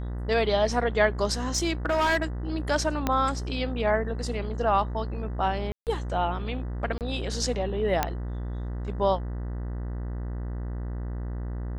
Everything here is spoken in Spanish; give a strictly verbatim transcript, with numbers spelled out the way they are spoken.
Debería desarrollar cosas así, probar en mi casa nomás y enviar lo que sería mi trabajo, que me paguen y ya está. A mí, para mí eso sería lo ideal. Tipo,